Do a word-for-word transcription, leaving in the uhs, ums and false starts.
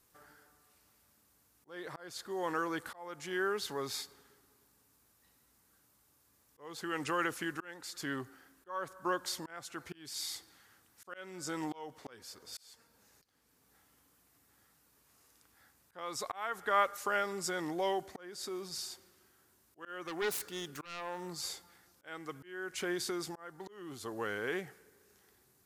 late high school and early college years was those who enjoyed a few drinks to Garth Brooks' masterpiece, Friends in Low Places. Because I've got friends in low places where the whiskey drowns and the beer chases my blues away.